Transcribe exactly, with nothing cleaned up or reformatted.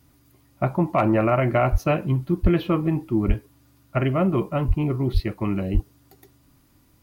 Accompagna la ragazza in tutte le sue avventure, arrivando anche in Russia con lei.